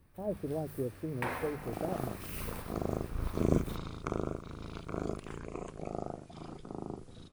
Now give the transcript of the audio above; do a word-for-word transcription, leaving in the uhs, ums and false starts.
I should like to have seen his face at that much.